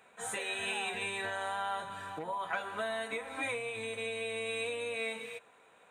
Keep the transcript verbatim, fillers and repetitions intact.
سيدنا محمد